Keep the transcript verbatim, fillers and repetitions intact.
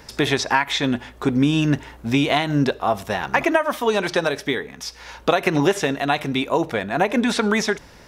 Suspicious action could mean the end of them. I can never fully understand that experience, but I can listen and I can be open and I can do some research.